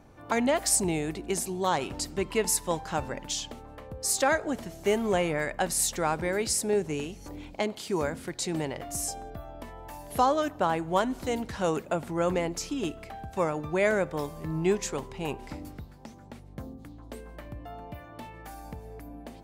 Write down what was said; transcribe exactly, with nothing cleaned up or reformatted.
Our next nude is light but gives full coverage. Start with a thin layer of Strawberry Smoothie and cure for two minutes. Followed by one thin coat of Romantique for a wearable neutral pink.